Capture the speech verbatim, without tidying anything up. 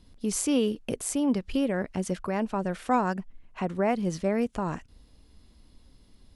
You see, it seemed to Peter as if Grandfather Frog had read his very thought.